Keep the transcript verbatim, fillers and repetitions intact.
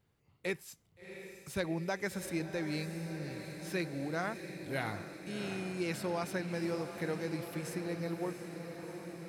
es segunda que se siente bien segura. Yeah. Y eso va a ser medio, creo que difícil en el work.